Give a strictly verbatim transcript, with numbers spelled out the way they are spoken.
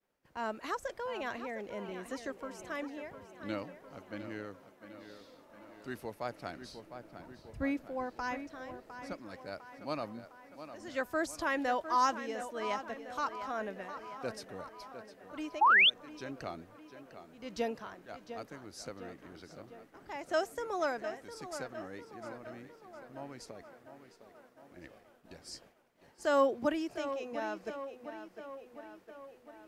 Um, how's it going um, out here in Indy? Is this your first time here? No, I've been here three, four, five times. Three, four, five times? Something like that. One of them. This is your first time, though, obviously, at the PopCon event. That's correct. That's correct. What are you thinking? Gen Con. Gen Con. You did Gen Con. Yeah, Gen I think it was seven or eight years ago. Okay, so a similar event. Six, seven, or eight. You know what I mean? I'm always like, anyway, yes. So what are you thinking of the